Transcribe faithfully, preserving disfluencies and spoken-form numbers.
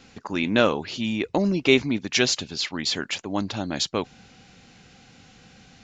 No, he only gave me the gist of his research the one time I spoke.